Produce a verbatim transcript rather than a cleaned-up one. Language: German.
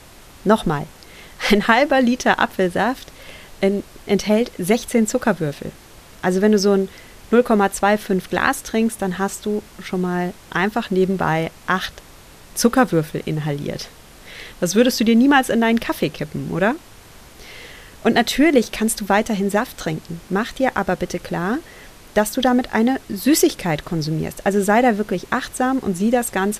Nochmal, ein halber Liter Apfelsaft in, enthält sechzehn Zuckerwürfel. Also wenn du so ein null Komma fünfundzwanzig Glas trinkst, dann hast du schon mal einfach nebenbei acht Zuckerwürfel inhaliert. Das würdest du dir niemals in deinen Kaffee kippen, oder? Und natürlich kannst du weiterhin Saft trinken. Mach dir aber bitte klar, dass du damit eine Süßigkeit konsumierst. Also sei da wirklich achtsam und sieh das Ganze